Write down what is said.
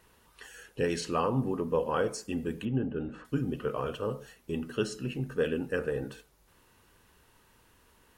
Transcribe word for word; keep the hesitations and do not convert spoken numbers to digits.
Der Islam wurde bereits im beginnenden Frühmittelalter in christlichen Quellen erwähnt.